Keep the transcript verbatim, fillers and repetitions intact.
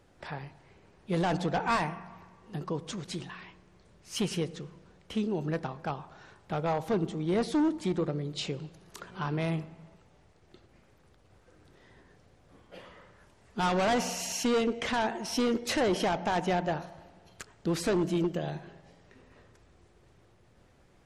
看，也让主的爱能够住进来。谢谢主，听我们的祷告，祷告奉主耶稣基督的名求，阿们。啊，我来先看，先测一下大家的读圣经的